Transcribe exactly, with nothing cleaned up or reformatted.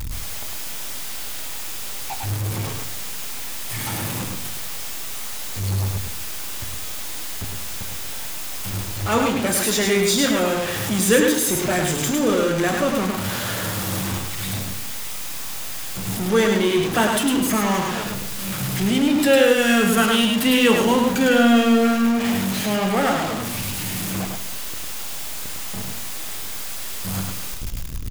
Ah oui, parce que j'allais dire, euh, Isaac, c'est pas du tout euh, de la pop. Hein. Ouais, mais pas tout, enfin, limite euh, variété rock, euh, enfin voilà.